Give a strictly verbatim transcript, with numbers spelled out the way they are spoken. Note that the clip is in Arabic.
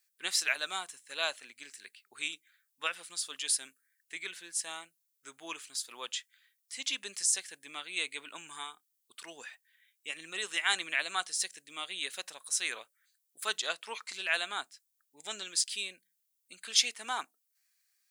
بنفس العلامات الثلاث اللي قلت لك، وهي ضعف في نصف الجسم، ثقل في اللسان، ذبول في نصف الوجه. تجي بنت السكتة الدماغية قبل أمها وتروح. يعني المريض يعاني من علامات السكتة الدماغية فترة قصيرة وفجأة تروح كل العلامات، ويظن المسكين إن كل شيء تمام.